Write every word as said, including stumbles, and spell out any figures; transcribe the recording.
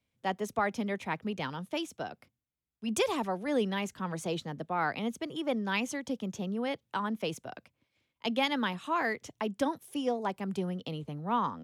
that this bartender tracked me down on Facebook. We did have a really nice conversation at the bar, and it's been even nicer to continue it on Facebook. Again, in my heart, I don't feel like I'm doing anything wrong.